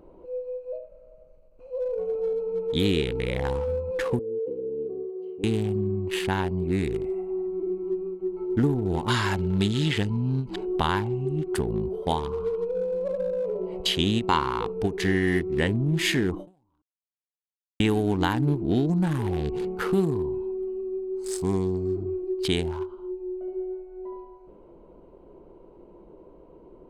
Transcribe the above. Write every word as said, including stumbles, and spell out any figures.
夜凉吹天山月，落岸迷人百种花。骑罢不知人是画，柳兰无奈客思家。